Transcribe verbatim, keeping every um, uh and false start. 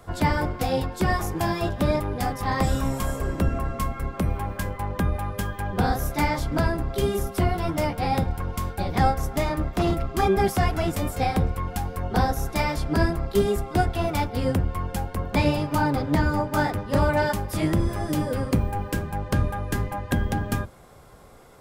Watch out, they just might hypnotize. Mustache monkeys turning their head. It helps them think when they're sideways instead. Mustache monkeys looking at you. They wanna know what you're up to.